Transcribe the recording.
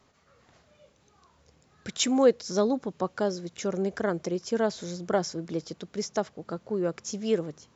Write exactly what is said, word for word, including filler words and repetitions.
почему эта залупа показывает черный экран третий раз уже сбрасывай блядь эту приставку какую активировать